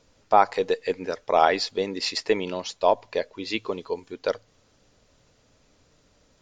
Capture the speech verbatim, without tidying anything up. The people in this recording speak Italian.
Packard Enterprise vende i sistemi non-stop che acquisì con i computer.